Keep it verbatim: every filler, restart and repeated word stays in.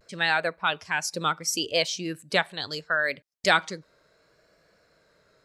to my other podcast, Democracy-ish, you've definitely heard Doctor